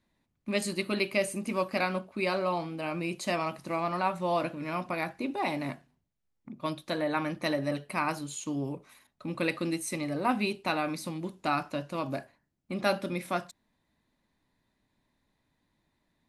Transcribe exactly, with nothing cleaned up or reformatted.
Invece tutti quelli che sentivo che erano qui a Londra mi dicevano che trovavano lavoro, che venivano pagati bene, con tutte le lamentele del caso su comunque le condizioni della vita, allora mi sono buttata e ho detto vabbè, intanto mi faccio